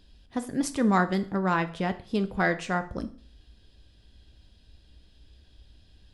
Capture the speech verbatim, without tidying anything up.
"Hasn't Mister Marvin arrived yet?" he inquired sharply.